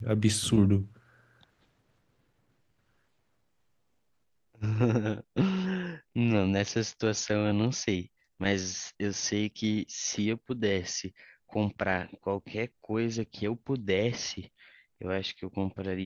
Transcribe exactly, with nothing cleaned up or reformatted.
Absurdo. Não, nessa situação eu não sei, mas eu sei que se eu pudesse comprar qualquer coisa que eu pudesse, eu acho que eu compraria